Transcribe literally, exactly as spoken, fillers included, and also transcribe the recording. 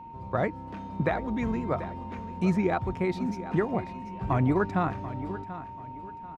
right? That would be Levo. Easy applications your way, on your time.